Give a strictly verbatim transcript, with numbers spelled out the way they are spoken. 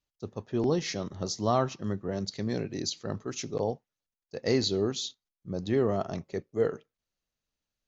The population has large immigrant communities from Portugal, the Azores, Madeira and Cape Verde.